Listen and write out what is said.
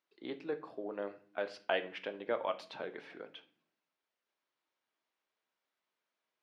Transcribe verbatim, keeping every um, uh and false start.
Edle Krone als eigenständiger Ortsteil geführt.